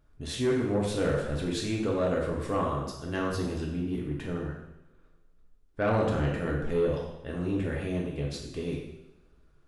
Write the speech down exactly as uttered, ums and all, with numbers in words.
Monsieur de Morcerf has received a letter from Franz announcing his immediate return. Valentine turned pale and leaned her hand against the gate.